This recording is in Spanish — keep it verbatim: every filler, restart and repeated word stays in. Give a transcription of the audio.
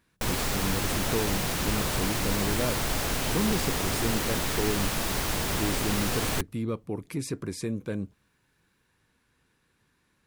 Esto me resultó una absoluta novedad. ¿Dónde se presenta Cohen desde mi perspectiva? ¿Por qué se presentan